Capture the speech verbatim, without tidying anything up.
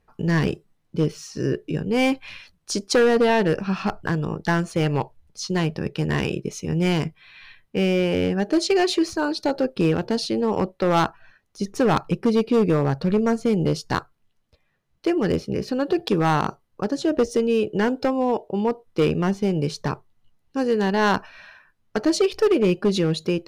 ないですよね。父親である母、あの、男性もしないといけないですよね。えー、私が出産したとき、私の夫は、実は育児休業は取りませんでした。でもですね、その時は、私は別に何とも思っていませんでした。なぜなら、私一人で育児をしてい